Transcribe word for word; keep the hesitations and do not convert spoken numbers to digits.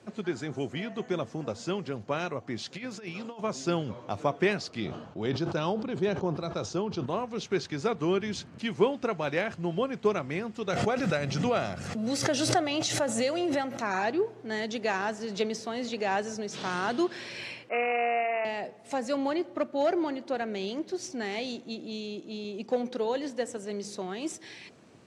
Desenvolvido pela Fundação de Amparo à Pesquisa e Inovação, a FAPESC. O edital prevê a contratação de novos pesquisadores que vão trabalhar no monitoramento da qualidade do ar. Busca justamente fazer o inventário, né, de gases, de emissões de gases no estado, é, fazer o moni- propor monitoramentos, né, e, e, e, e controles dessas emissões.